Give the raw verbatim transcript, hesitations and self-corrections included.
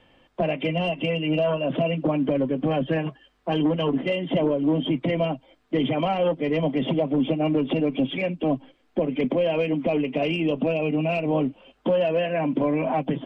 para que nada quede librado al azar en cuanto a lo que pueda ser alguna urgencia o algún sistema de llamado. Queremos que siga funcionando el cero ochocientos porque puede haber un cable caído, puede haber un árbol, puede haber, por, a pesar